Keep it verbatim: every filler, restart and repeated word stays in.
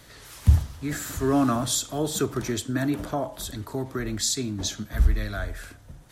Euphronios also produced many pots incorporating scenes from everyday life.